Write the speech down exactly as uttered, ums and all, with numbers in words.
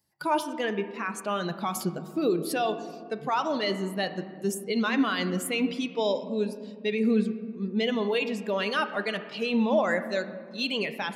cost is going to be passed on in the cost of the food. So the problem is, is that the, this, in my mind, the same people whose maybe whose minimum wage is going up are going to pay more if they're eating at fast